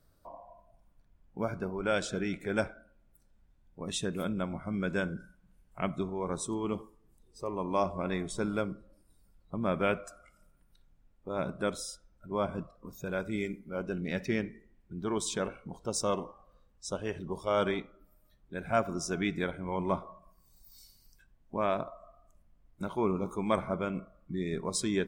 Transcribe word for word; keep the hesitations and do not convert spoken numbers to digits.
وحده لا شريك له، وأشهد أن محمدًا عبده ورسوله صلى الله عليه وسلم. أما بعد، فالدرس الواحد والثلاثين بعد المئتين من دروس شرح مختصر صحيح البخاري للحافظ الزبيدي رحمه الله. ونقول لكم مرحبا بوصية